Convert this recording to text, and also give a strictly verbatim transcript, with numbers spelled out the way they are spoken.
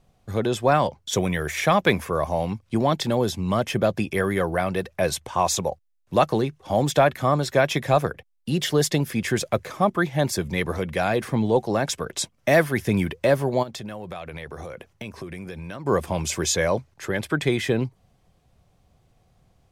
neighborhood as well. So when you're shopping for a home, you want to know as much about the area around it as possible. Luckily, Homes dot com has got you covered. Each listing features a comprehensive neighborhood guide from local experts. Everything you'd ever want to know about a neighborhood, including the number of homes for sale, transportation,